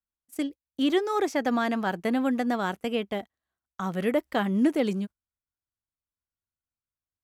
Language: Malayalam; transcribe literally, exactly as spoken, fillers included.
സിൽ ഇരുന്നൂറ് ശതമാനം വർദ്ധനവുണ്ടെന്ന വാർത്ത കേട്ട് അവരുടെ കണ്ണു തെളിഞ്ഞു.